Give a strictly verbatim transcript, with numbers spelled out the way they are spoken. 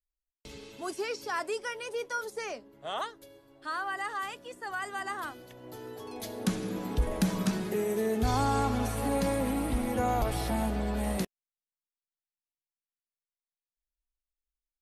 मुझे शादी करनी थी तुमसे। हाँ हाँ वाला हाँ है कि सवाल वाला हाँ? तेरे नाम से ही रोशन